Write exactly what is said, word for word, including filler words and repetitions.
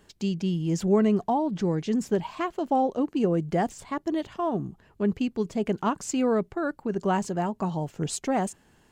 D D is warning all Georgians that half of all opioid deaths happen at home when people take an Oxy or a Perc with a glass of alcohol for stress.